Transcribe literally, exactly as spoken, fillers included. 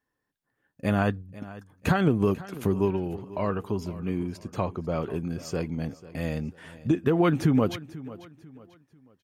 And I and I kind of looked kind of for little, little articles of news to talk about in this segment, and th- there wasn't too much